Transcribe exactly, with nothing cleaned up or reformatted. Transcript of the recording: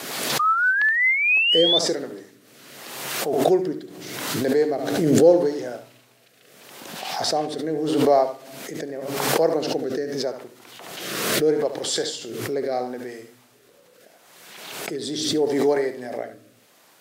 E masirana be o culpito nebe mak involve ia assam sirne uzba itani órgãos competentes atu lori para processo legal nebe existe o vigore ne rain